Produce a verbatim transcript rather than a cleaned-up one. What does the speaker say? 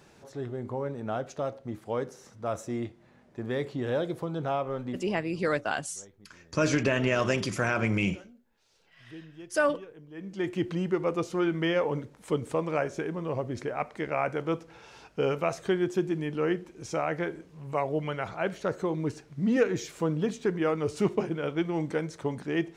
Herzlich willkommen in Albstadt. Mich freut's, dass Sie den Weg hierher gefunden haben. Good to have you here with us. Pleasure, Danielle. Thank you for having me. Wenn jetzt so, hier im Ländle geblieben wird, das soll mehr und von Fernreise immer noch ein bisschen abgeraten wird. Was können Sie denn den Leuten sagen, warum man nach Albstadt kommen muss? Mir ist von letztem Jahr noch super in Erinnerung, ganz konkret,